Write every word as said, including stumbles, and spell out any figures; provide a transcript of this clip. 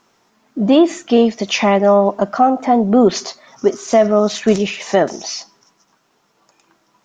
This gave the channel a content boost with several Swedish films.